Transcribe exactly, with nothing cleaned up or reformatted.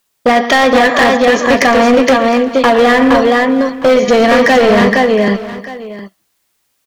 La talla, talla artísticamente, hablando, hablando, es de gran calidad. calidad.